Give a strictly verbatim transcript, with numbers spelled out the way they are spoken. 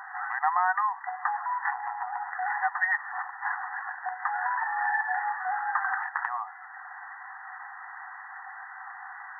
Sabi naman ano? Pinapit. Yun.